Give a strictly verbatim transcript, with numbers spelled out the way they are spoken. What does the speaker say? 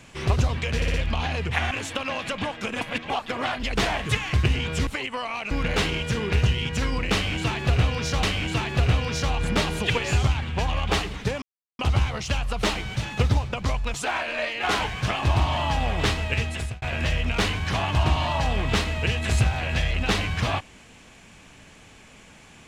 I'm drunk and it hit my head, and it's the Lords of Brooklyn. If it walk around, you're dead. E two fever on who the E two, the G two, the E's like the lone shark, E's like the lone shark's muscle. With a rack or a pipe in my parish, that's a fight. The court, the Brooklyn Saturday night. Come on, it's a Saturday night. Come on, it's a Saturday night. Come.